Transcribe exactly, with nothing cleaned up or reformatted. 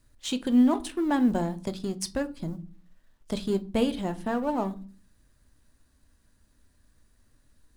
She could not remember that he had spoken, that he had bade her farewell.